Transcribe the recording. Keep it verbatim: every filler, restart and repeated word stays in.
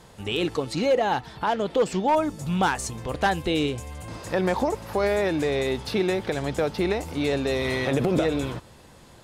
donde él considera anotó su gol más importante. El mejor fue el de Chile, que le metió a Chile, y el de... El de punta. El,